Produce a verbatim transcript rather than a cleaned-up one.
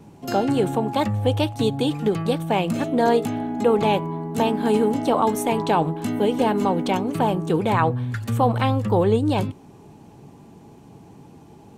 Có nhiều phong cách với các chi tiết được dát vàng khắp nơi, đồ đạc mang hơi hướng châu Âu sang trọng với gam màu trắng vàng chủ đạo. Phòng ăn của Lý Nhạc